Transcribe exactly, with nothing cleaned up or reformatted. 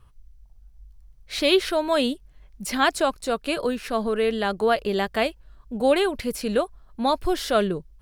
সেই সময়েই ঝাঁ চকচকে ওই শহরের লাগোয়া এলাকায় গড়ে উঠেছিল মফস্‌সলও